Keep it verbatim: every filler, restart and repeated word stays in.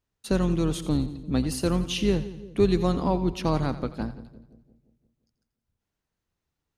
سرم درست کنید. مگه سرم چیه؟ دو لیوان آب و چهار حبه قند.